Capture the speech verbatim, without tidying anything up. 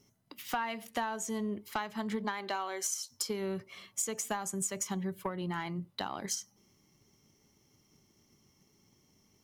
five thousand five hundred nine dollars to six thousand six hundred forty-nine dollars.